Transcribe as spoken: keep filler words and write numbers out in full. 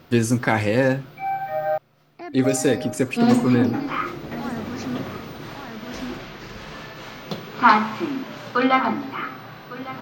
às vezes um carré. E você, o que, que você costuma comer? 사 층 올라갑니다.